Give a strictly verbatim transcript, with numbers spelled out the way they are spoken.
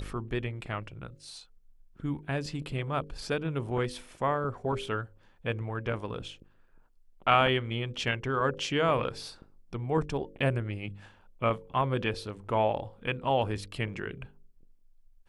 forbidding countenance, who, as he came up, said in a voice far hoarser and more devilish, "I am the enchanter Archialus, the mortal enemy of Amadis of Gaul and all his kindred."